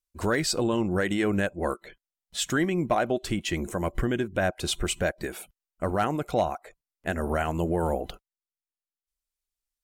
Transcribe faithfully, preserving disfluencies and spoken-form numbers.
Grace Alone Radio Network, streaming Bible teaching from a primitive Baptist perspective, around the clock and around the world.